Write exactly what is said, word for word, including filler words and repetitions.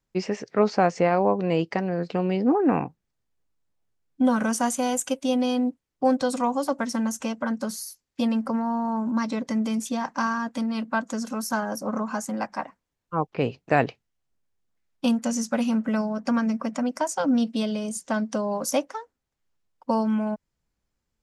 Dices rosácea o acnéica, ¿no es lo mismo? No. No, rosácea es que tienen puntos rojos o personas que de pronto s- tienen como mayor tendencia a tener partes rosadas o rojas en la cara. Ah, ok, dale. Entonces, por ejemplo, tomando en cuenta mi caso, mi piel es tanto seca como